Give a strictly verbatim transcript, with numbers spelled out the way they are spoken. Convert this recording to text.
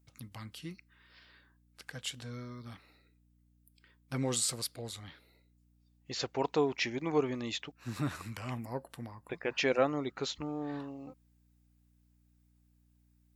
банки, така че да, да, да може да се възползваме. И съпорта очевидно върви на изток. Да, малко по малко. Така че рано или късно